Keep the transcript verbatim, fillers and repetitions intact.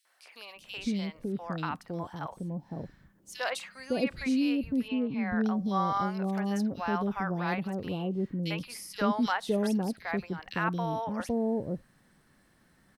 communication, communication for optimal for health. Optimal health. So I truly so I appreciate you being here along, along for this wild heart ride with me. Ride with me. Thank you so Thank much so for subscribing, much for subscribing on Apple, Apple or